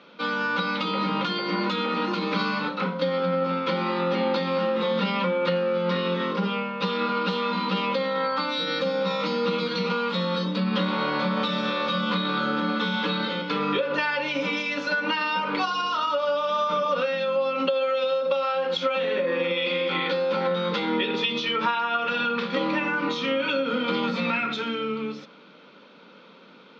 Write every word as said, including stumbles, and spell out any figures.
How to pick and choose and how to